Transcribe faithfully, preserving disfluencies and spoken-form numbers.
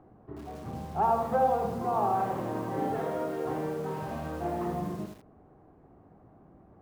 Umbrella sky.